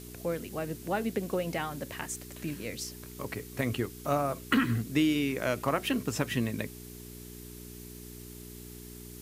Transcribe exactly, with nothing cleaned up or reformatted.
poorly? Why we, why we've been going down the past few years? Okay, thank you. Uh, the uh, corruption perception index